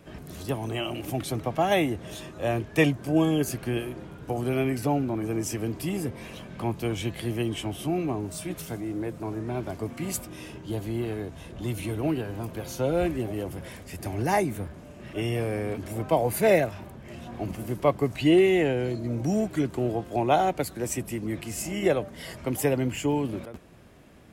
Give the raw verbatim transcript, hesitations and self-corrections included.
Je veux dire, on est, on fonctionne pas pareil. À un tel point, c'est que, pour vous donner un exemple, dans les années soixante-dix, quand euh, j'écrivais une chanson, bah, ensuite, il fallait mettre dans les mains d'un copiste. Il y avait euh, les violons, il y avait vingt personnes, il y avait, enfin, c'était en live. Et euh, on ne pouvait pas refaire. On ne pouvait pas copier euh, une boucle qu'on reprend là, parce que là, c'était mieux qu'ici. Alors, comme c'est la même chose...